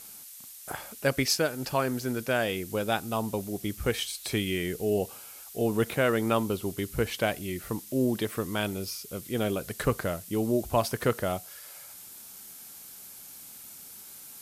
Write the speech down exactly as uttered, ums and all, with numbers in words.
there'll be certain times in the day where that number will be pushed to you, or or recurring numbers will be pushed at you from all different manners of, you know, like the cooker. You'll walk past the cooker